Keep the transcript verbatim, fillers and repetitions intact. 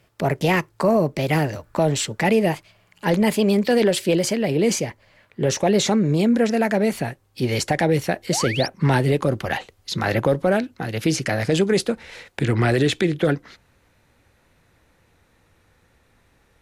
porque ha cooperado con su caridad al nacimiento de los fieles en la Iglesia, los cuales son miembros de la cabeza, y de esta cabeza es ella madre corporal. Es madre corporal, madre física de Jesucristo, pero madre espiritual